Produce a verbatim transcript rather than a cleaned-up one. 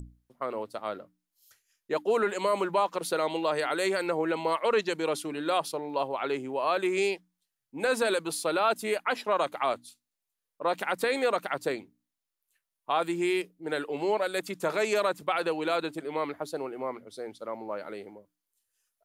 سبحانه وتعالى. يقول الإمام الباقر سلام الله عليه أنه لما عرج برسول الله صلى الله عليه وآله نزل بالصلاة عشر ركعات، ركعتين ركعتين. هذه من الأمور التي تغيرت بعد ولادة الإمام الحسن والإمام الحسين سلام الله عليهما.